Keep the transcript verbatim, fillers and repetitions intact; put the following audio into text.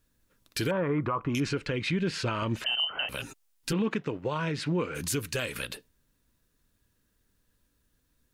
Today, Doctor Yusuf takes you to Psalm seven to look at the wise words of David.